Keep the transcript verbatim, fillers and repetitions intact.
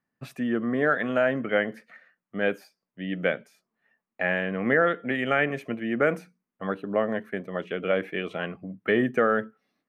die je meer in lijn brengt met wie je bent. En hoe meer er in lijn is met wie je bent en wat je belangrijk vindt en wat jouw drijfveren zijn, hoe beter